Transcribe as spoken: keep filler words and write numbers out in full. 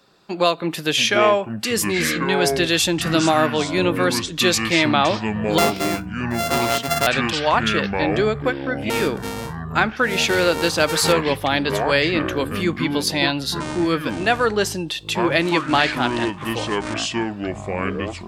Welcome to the show. Welcome Disney's the show. newest addition to Disney's the Marvel Universe just came out. Decided to watch it and do a quick review. I'm pretty sure that this episode will find its way into a few people's hands who have never listened to any of my content before. This episode will find its